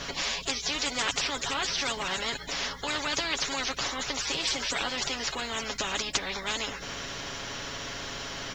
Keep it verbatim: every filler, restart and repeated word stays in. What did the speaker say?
is due to natural posture alignment, or whether it's more of a compensation for other things going on in the body during running.